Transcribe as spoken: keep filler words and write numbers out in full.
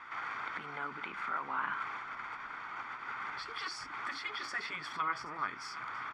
Be nobody for a while. Did she just, did she just say she used fluorescent lights?